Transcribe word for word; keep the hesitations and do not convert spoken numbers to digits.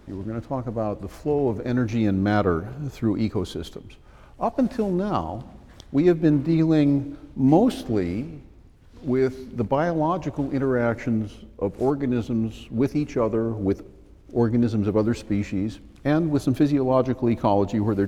We're going to talk about the flow of energy and matter through ecosystems. Up until now, we have been dealing mostly with the biological interactions of organisms with each other, with organisms of other species, and with some physiological ecology where they're